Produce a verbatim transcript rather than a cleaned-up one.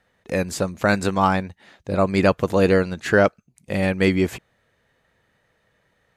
and some friends of mine that I'll meet up with later in the trip, and maybe a few